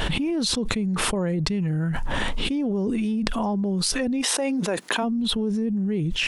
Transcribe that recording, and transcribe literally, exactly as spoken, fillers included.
He is looking for a dinner. He will eat almost anything that comes within reach.